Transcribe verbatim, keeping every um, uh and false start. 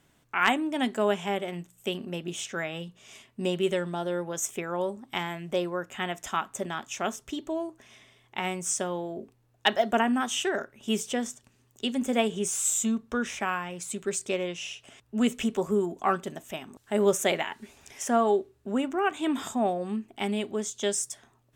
I'm going to go ahead and think maybe Stray. Maybe their mother was feral and they were kind of taught to not trust people. And so, but I'm not sure. He's just, even today, he's super shy, super skittish with people who aren't in the family. I will say that. So we brought him home and it was just